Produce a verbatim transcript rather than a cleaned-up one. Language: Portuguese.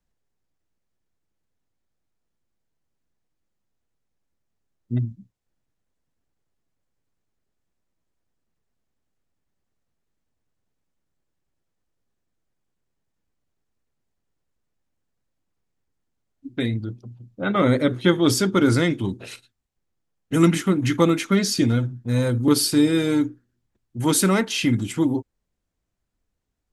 Uhum. Entendo. É, não, é é porque você, por exemplo, eu lembro de quando de quando eu te conheci, né? É, você, você não é tímido. Tipo,